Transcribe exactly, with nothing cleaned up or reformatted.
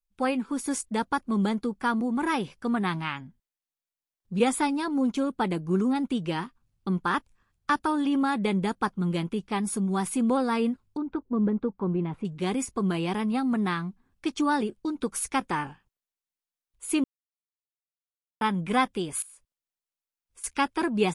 poin khusus dapat membantu kamu meraih kemenangan. Biasanya muncul pada gulungan tiga, empat, atau lima dan dapat menggantikan semua simbol lain untuk membentuk kombinasi garis pembayaran yang menang, kecuali untuk scatter. Simbol gratis. Scatter biasa